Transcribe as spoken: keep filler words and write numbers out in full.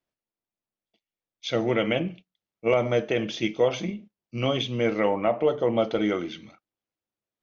Segurament, la metempsicosi no és més raonable que el materialisme.